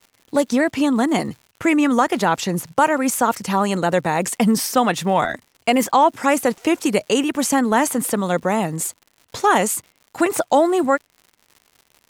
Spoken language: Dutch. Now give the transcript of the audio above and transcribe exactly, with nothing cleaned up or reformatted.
Like European linen, premium luggage options, buttery soft Italian leather bags, and so much more. And is all priced at fifty to eighty percent less than similar brands. Plus, Quince only works...